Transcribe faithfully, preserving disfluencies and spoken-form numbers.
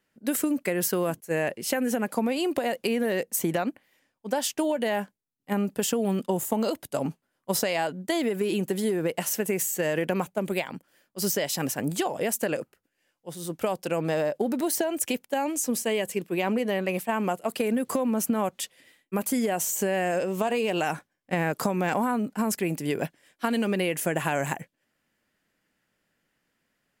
Då funkar det så att eh, kändisarna kommer in på ena sidan och där står det en person och fångar upp dem och säger, dig vill vi intervjua vid S V T:s eh, Röda mattan-program. Och så säger kändisen, ja, jag ställer upp. Och så, så pratar de med O B-bussen, skripten, som säger till programledaren längre fram att okej, okay, nu kommer snart Mattias eh, Varela eh, kommer, och han, han ska intervjua. Han är nominerad för det här och det här.